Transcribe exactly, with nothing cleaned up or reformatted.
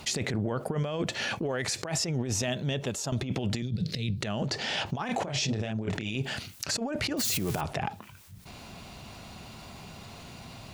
they could work remote, or expressing resentment that some people do, but they don't. My question to them would be, so what appeals to you about that?